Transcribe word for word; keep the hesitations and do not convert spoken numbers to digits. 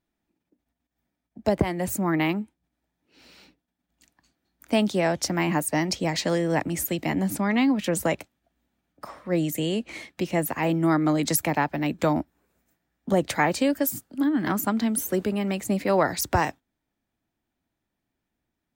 But then this morning, thank you to my husband. He actually let me sleep in this morning, which was like crazy because I normally just get up and I don't like try to because I don't know, sometimes sleeping in makes me feel worse. But